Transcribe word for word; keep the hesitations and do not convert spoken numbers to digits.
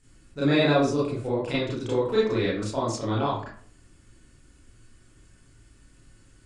The man I was looking for came to the door quickly in response to my knock.